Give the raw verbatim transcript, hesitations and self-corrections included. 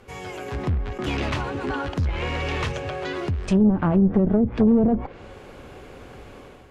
Cina ha interrotto il racconto.